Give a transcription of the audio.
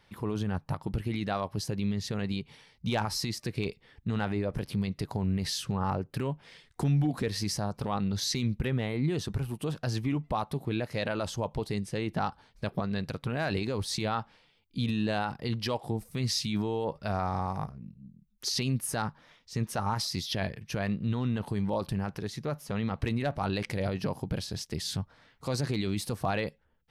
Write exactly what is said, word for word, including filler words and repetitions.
pericoloso in attacco, perché gli dava questa dimensione di, di assist che non aveva praticamente con nessun altro. Con Booker si sta trovando sempre meglio e soprattutto ha sviluppato quella che era la sua potenzialità da quando è entrato nella Lega, ossia il, il gioco offensivo uh, senza, senza assist, cioè, cioè non coinvolto in altre situazioni, ma prendi la palla e crea il gioco per se stesso, cosa che gli ho visto fare